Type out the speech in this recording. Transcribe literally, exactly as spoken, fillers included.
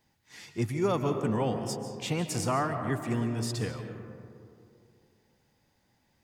If you have open roles, chances are you're feeling this too.